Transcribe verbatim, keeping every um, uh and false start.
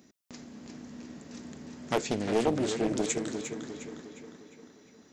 афина я люблю своих дочек